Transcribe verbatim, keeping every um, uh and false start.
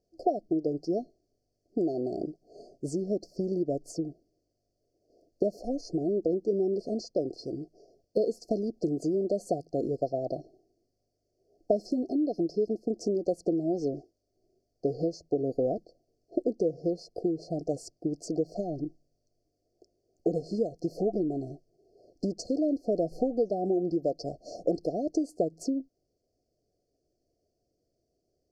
Quaken, denkt ihr? Nein, nein, sie hört viel lieber zu. Der Froschmann bringt ihr nämlich ein Ständchen. Er ist verliebt in sie und das sagt er ihr gerade. Bei vielen anderen Tieren funktioniert das genauso. Der Hirschbulle röhrt und der Hirschkuh scheint das gut zu gefallen. Oder hier, die Vogelmänner. Die trillern vor der Vogeldame um die Wette und gratis dazu